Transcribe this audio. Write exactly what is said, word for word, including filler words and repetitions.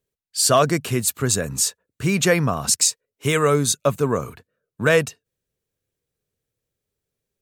Saga Kids presents P J Masks, Heroes of the Road. Read